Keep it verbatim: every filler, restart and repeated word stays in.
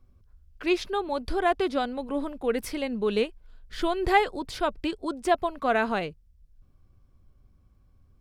কৃষ্ণ মধ্যরাতে জন্মগ্রহণ করেছিলেন বলে সন্ধ্যায় উৎসবটি উদযাপন করা হয়।